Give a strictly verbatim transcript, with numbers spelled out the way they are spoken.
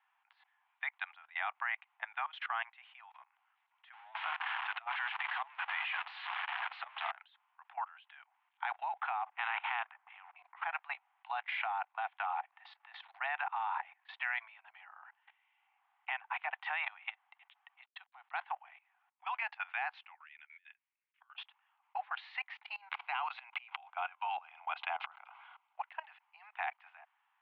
victims of the outbreak, and those trying to heal them. Too often, the doctors become the patients, and sometimes reporters do. I woke up and I had an incredibly bloodshot left eye, this this red eye staring me in the mirror. And I gotta tell you, it, it, it took my breath away. We'll get to that story in a minute. First, over sixteen thousand people got Ebola in West Africa. What kind of impact does that